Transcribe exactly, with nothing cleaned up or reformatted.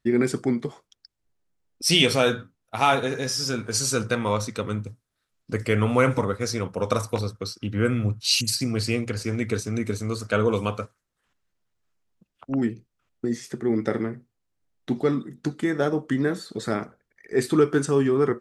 lleguen a ese punto. Sí, o sea, ajá, e- ese es el, ese es el tema básicamente, de que no mueren por vejez, sino por otras cosas, pues, y viven muchísimo y siguen creciendo y creciendo y creciendo hasta que algo los mata. Uy, me hiciste preguntarme, ¿tú cuál, tú qué edad opinas? O sea, esto lo he pensado yo de